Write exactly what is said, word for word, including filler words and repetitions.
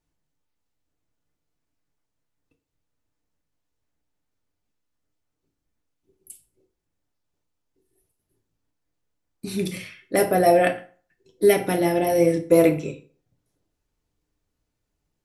La palabra, la palabra desvergue.